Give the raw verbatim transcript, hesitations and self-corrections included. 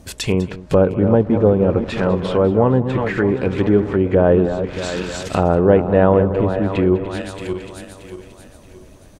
fifteenth, but we might be going out of town, so I wanted to create a video for you guys uh, right now in case we do.